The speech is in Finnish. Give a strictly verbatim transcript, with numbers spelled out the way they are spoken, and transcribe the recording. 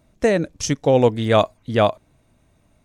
teen psykologia- ja